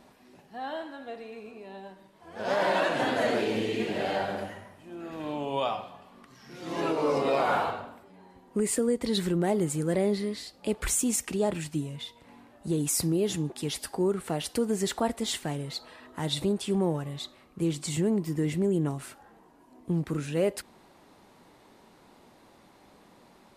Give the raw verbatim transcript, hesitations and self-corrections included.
Ana Maria, Ana Maria, João, João. Lê-se a letras vermelhas e laranjas, é preciso criar os dias. E é isso mesmo que este coro faz todas as quartas-feiras, às vinte e uma horas, desde junho de dois mil e nove. Um projeto